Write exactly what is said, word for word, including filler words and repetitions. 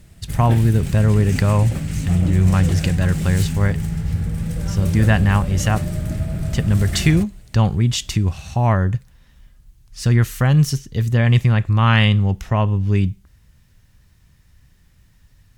It's probably the better way to go, and you might just get better players for it. So do that now ASAP. Tip number two, don't reach too hard. So your friends, if they're anything like mine, will probably